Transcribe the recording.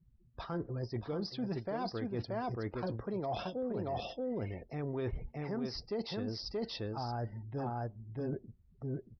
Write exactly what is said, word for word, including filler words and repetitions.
pun as it goes through the fabric, it's fabric, it's putting a hole in a hole in it, and with hem stitches, stitches, uh, the the the